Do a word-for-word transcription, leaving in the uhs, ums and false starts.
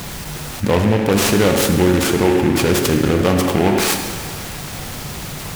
Должно поощряться более широкое участие гражданского общества